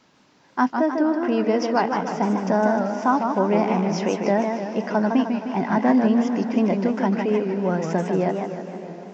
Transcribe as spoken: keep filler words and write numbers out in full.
After two previous right-of-center South Korean administrators, economic and other links between the two countries were severed.